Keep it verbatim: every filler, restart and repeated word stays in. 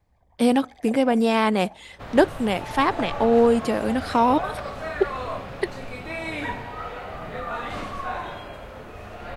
Ê, nó tiếng Tây Ban Nha nè, Đức nè, Pháp nè, ôi trời ơi nó khó.